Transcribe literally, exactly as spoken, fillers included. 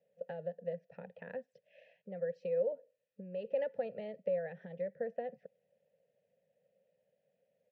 of this podcast. Number two, make an appointment. They are one hundred percent free.